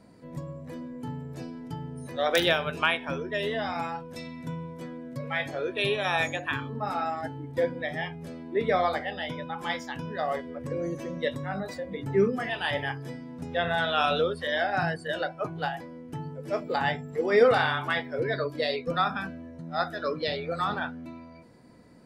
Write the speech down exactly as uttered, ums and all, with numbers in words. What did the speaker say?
Rồi bây giờ mình may thử cái uh, may thử cái uh, cái thảm uh, chân này ha. Lý do là cái này người ta may sẵn rồi, mình đưa vô chân vịt nó nó sẽ bị chướng mấy cái này nè, cho nên là lúa sẽ sẽ lật úp lại, lật úp lại. Chủ yếu là may thử cái độ dày của nó ha, đó, cái độ dày của nó nè.